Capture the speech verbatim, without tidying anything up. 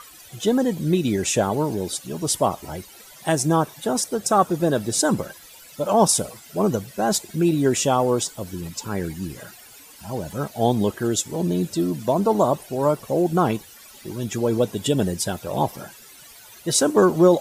Geminid Meteor Shower will steal the spotlight as not just the top event of December, but also one of the best meteor showers of the entire year. However, onlookers will need to bundle up for a cold night to enjoy what the Geminids have to offer. December will